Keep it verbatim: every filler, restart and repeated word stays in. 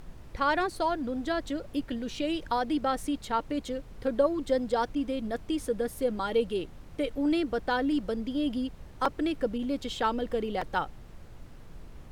ठारां सौ नुंजा च इक लुशेई आदिबासी छापे च थडोऊ जनजाति दे नत्ती सदस्य मारे गे ते उ'नें बताली बंदियें गी अपने कबीले च शामल करी लैता।